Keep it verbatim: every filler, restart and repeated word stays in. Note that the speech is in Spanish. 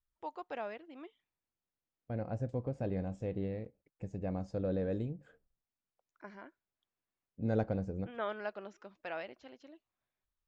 Poco, pero a ver, dime. Bueno, hace poco salió una serie que se llama Solo Leveling. Ajá. No la conoces, ¿no? No, no la conozco, pero a ver, échale, échale.